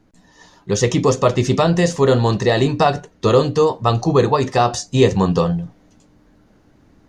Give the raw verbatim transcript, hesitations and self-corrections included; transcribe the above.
Los equipos participantes fueron Montreal Impact, Toronto, Vancouver Whitecaps y Edmonton.